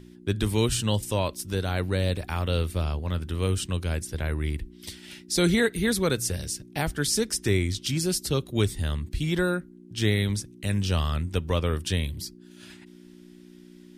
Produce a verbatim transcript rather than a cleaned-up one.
the devotional thoughts that I read out of uh, one of the devotional guides that I read. So here, here's what it says. After six days, Jesus took with him Peter, James, and John, the brother of James.